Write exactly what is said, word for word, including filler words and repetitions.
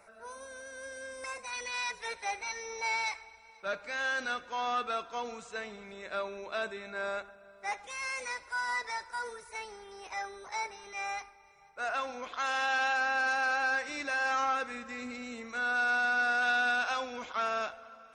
ثم دنا فتدلى فكان قاب قوسين أو أدنى فكان قاب قوسين أو أدنى فأوحى إلى عبده ما أوحى